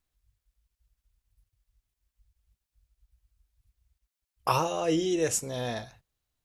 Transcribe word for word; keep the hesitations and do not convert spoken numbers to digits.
ああ、いいですね。